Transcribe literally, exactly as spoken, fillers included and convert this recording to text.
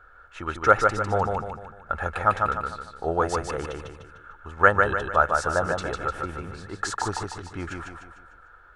She was dressed in mourning, and her countenance, always engaging, was rendered by the solemnity of her feelings exquisitely beautiful.